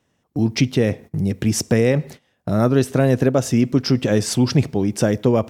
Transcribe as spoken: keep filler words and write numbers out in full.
určite neprispeje. A na druhej strane treba si vypočuť aj slušných policajtov a